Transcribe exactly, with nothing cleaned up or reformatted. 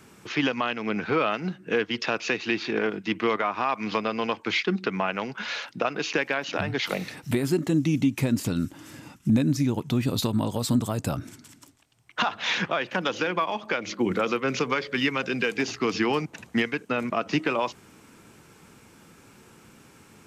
viele Meinungen hören, äh, wie tatsächlich äh, die Bürger haben, sondern nur noch bestimmte Meinungen, dann ist der Geist eingeschränkt. Wer sind denn die, die canceln? Nennen Sie durchaus doch mal Ross und Reiter. Ha, ich kann das selber auch ganz gut. Also wenn zum Beispiel jemand in der Diskussion mir mit einem Artikel aus